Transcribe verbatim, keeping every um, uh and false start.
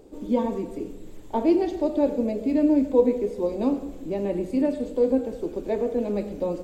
Јазици. А веднаш потоа аргументирано и повеќе својно ја анализира состојбата со употребата на македонски